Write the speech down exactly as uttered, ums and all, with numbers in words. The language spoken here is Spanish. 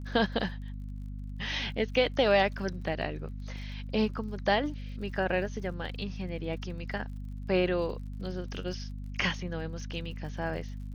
Es que te voy a contar algo. Eh, como tal, mi carrera se llama Ingeniería Química, pero nosotros casi no vemos química, ¿sabes?